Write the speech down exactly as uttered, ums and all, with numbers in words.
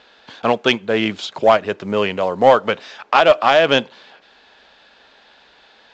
I don't think Dave's quite hit the million dollar mark, but I don't, I haven't,